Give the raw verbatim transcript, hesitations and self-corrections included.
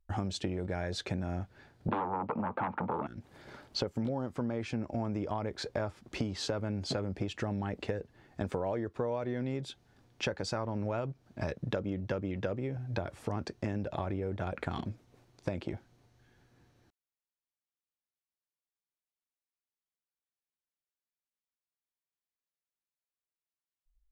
home studio guys can uh, be a little bit more comfortable in. So for more information on the Audix F P seven seven-piece drum mic kit and for all your pro audio needs, check us out on the web at w w w dot front end audio dot com. Thank you.